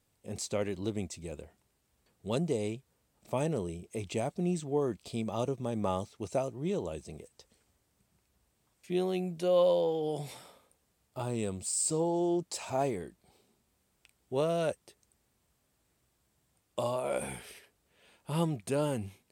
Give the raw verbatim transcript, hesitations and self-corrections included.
and started living together. One day, finally, a Japanese word came out of my mouth without realizing it. Feeling dull. I am so tired. What? Uh, I'm done.